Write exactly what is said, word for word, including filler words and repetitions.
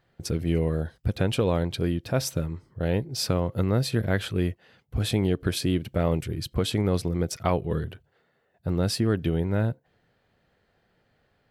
of your potential are until you test them, right? So unless you're actually pushing your perceived boundaries, pushing those limits outward, unless you are doing that,